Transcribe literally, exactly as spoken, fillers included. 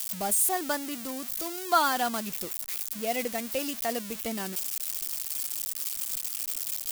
ಬಸ್ಸಲ್ಲ್ ಬಂದಿದ್ದು ತುಂಬಾ ಆರಾಮಾಗಿತ್ತು. ಎರಡು ಗಂಟೆಲಿ ತಲುಪ್‌ಬಿಟ್ಟೆ ನಾನು.